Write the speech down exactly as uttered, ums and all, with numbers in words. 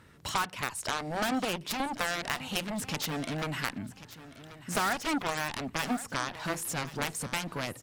podcast on Monday, June third at Haven's Kitchen in Manhattan. Zara Tambora and Bretton Scott, hosts of Life's a Banquet,